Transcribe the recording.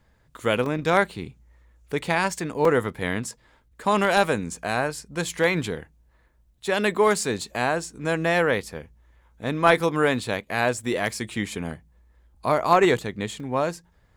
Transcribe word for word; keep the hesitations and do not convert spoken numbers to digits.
Gretel and Darky. The cast in order of appearance: Connor Evans as the stranger, Jenna Gorsuch as the narrator, and Michael Marinchak as the executioner. Our audio technician was